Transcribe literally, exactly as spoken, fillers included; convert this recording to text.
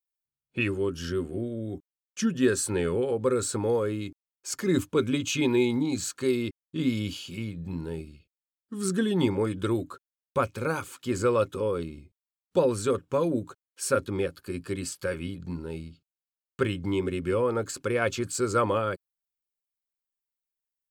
И вот живу, чудесный образ мой, скрыв под личиной низкой и ехидной. Взгляни, мой друг, по травке золотой ползет паук с отметкой крестовидной. Пред ним ребенок спрячется за мать.